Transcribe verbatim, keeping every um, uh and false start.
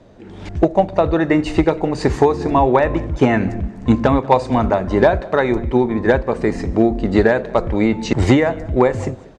O computador identifica como se fosse uma webcam, então eu posso mandar direto para YouTube, direto para Facebook, direto para Twitch, via U S B.